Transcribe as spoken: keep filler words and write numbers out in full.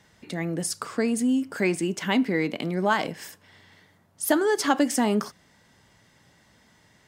during this crazy, crazy time period in your life. Some of the topics I include